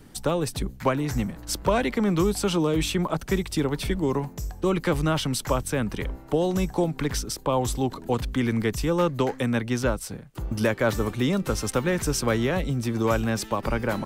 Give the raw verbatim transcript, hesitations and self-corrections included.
усталостью, болезнями. СПА рекомендуется желающим откорректировать фигуру. Только в нашем СПА-центре полный комплекс СПА-услуг от пилинга тела до энергизации. Для каждого клиента составляется своя индивидуальная СПА-программа.